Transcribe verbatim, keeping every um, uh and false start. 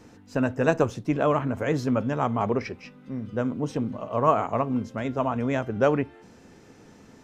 سنه ثلاثة وستين الاول احنا في عز ما بنلعب مع بروشيتش، ده موسم رائع رغم ان الاسماعيلي طبعا يوميها في الدوري